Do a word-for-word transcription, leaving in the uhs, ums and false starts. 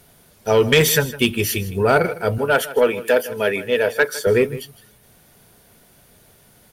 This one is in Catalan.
El més antic i singular, amb unes qualitats marineres excel·lents.